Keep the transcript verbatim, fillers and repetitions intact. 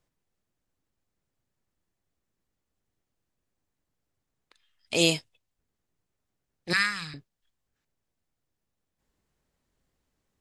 ايه. امم.